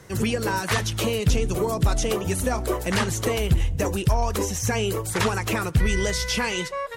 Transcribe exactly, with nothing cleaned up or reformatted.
Realize that you can change the world by changing yourself, and understand that we all just the same. So when I count to three, let's change.